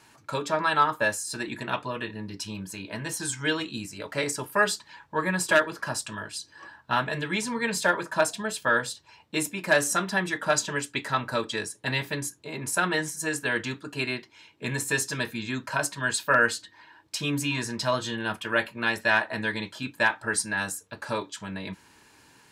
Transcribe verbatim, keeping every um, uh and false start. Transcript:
Coach Online Office so that you can upload it into TeamZ. And this is really easy, okay? So first, we're going to start with customers. Um, and the reason we're going to start with customers first is because sometimes your customers become coaches. And if in, in some instances they're duplicated in the system, if you do customers first, TeamZ is intelligent enough to recognize that, and they're going to keep that person as a coach when they